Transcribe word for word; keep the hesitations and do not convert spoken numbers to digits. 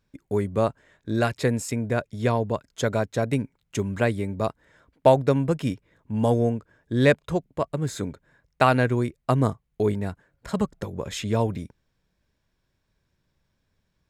ꯑꯣꯏꯕ ꯂꯥꯆꯟꯁꯤꯡꯗ ꯌꯥꯎꯕ ꯆꯥꯒꯥ ꯆꯥꯗꯤꯡ ꯆꯨꯝꯕ꯭ꯔꯥ ꯌꯦꯡꯕ, ꯄꯥꯎꯗꯝꯕꯒꯤ ꯃꯑꯣꯡ ꯂꯦꯞꯊꯣꯛꯄ ꯑꯃꯁꯨꯡ ꯇꯥꯅꯔꯣꯏ ꯑꯃ ꯑꯣꯏꯅ ꯊꯕꯛ ꯇꯧꯕ ꯑꯁꯤ ꯌꯥꯎꯔꯤ꯫